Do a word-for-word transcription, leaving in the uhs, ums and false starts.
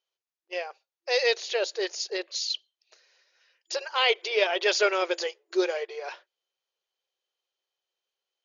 Yeah, it's just it's it's it's an idea. I just don't know if it's a good idea.